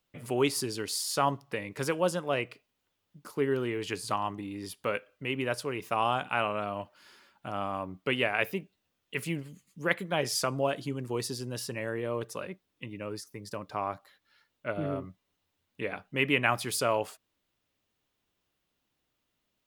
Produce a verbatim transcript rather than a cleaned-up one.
voices or something, because it wasn't like clearly it was just zombies, but maybe that's what he thought. I don't know. Um, but yeah, I think if you recognize somewhat human voices in this scenario, it's like, and you know, these things don't talk. Um, mm-hmm. Yeah, maybe announce yourself.